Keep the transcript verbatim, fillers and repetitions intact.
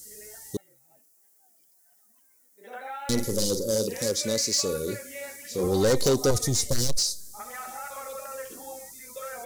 Provide all the parts necessary. So we'll locate those two spots.